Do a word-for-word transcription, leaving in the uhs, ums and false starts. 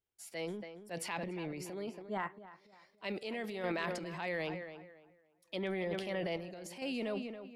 thing that's happened to me recently. Yeah. I'm interviewing, I'm actively hiring, interviewing a candidate, and he goes, hey, you know,